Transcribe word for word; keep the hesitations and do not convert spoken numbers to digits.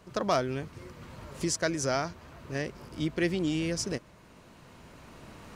O trabalho, né? Fiscalizar, né? E prevenir acidentes.